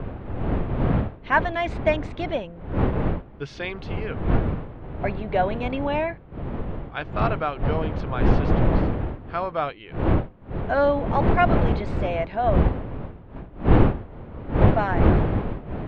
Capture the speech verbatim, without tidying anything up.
Have a nice Thanksgiving. The same to you. Are you going anywhere? I thought about going to my sister's. How about you? Oh, I'll probably just stay at home. Five.